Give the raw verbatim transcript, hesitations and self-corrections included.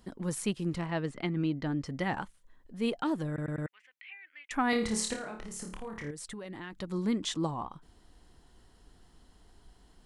was seeking to have his enemy done to death. The other was apparently trying to stir up his supporters to an act of lynch law.